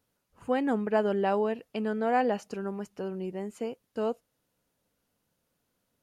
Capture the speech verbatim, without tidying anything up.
Fue nombrado Lauer en honor al astrónomo estadounidense Tod.